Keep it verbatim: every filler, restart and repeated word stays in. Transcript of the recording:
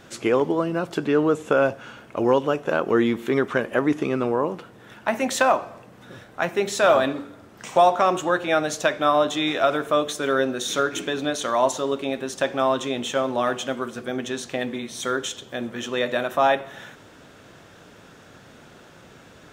Scalable enough to deal with uh, a world like that, where you fingerprint everything in the world? I think so. I think so. And Qualcomm's working on this technology. Other folks that are in the search business are also looking at this technology and shown large numbers of images can be searched and visually identified.